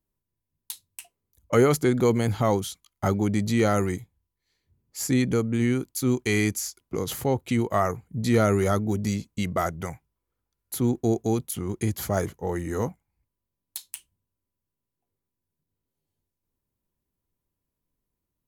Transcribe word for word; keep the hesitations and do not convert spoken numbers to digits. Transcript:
Oyo State Government House, Agodi G R A, C W two eight plus four Q R, G R A Agodi Ibadan, two zero zero two eight five Oyo.